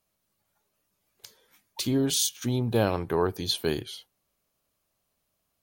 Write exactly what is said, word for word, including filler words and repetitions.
Tears streamed down Dorothy's face.